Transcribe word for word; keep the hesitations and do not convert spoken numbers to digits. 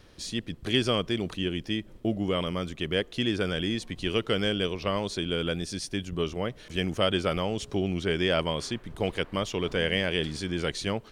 Puis de présenter nos priorités au gouvernement du Québec, qui les analyse, puis qui reconnaît l'urgence et le, la nécessité du besoin, vient nous faire des annonces pour nous aider à avancer, puis concrètement sur le terrain à réaliser des actions.